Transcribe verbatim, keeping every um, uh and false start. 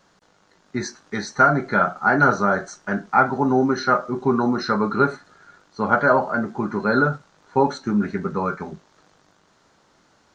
Ist Estancia einerseits ein agronomischer, ökonomischer Begriff, so hat er auch eine kulturelle, volkstümliche Bedeutung.